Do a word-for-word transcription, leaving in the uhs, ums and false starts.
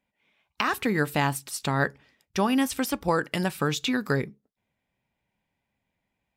After your fast start, join us for support in the first year group.